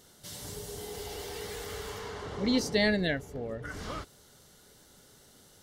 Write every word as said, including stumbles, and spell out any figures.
What are you standing there for?